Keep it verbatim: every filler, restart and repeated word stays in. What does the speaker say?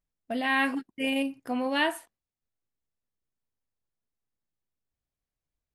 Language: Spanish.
Hola José, ¿cómo vas?